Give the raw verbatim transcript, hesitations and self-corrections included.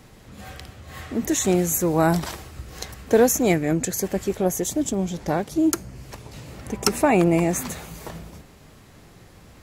Też nie jest złe. Teraz nie wiem, czy chcę taki klasyczny, czy może taki? Taki fajny jest.